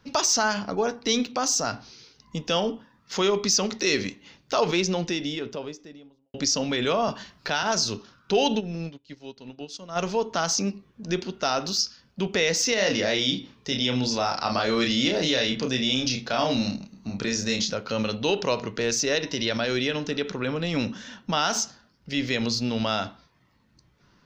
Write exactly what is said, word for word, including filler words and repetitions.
passar, agora tem que passar. Então, foi a opção que teve. Talvez não teria, talvez teríamos uma opção melhor caso todo mundo que votou no Bolsonaro votasse em deputados do P S L. Aí teríamos lá a maioria e aí poderia indicar um, um presidente da Câmara do próprio P S L, teria a maioria, não teria problema nenhum. Mas vivemos numa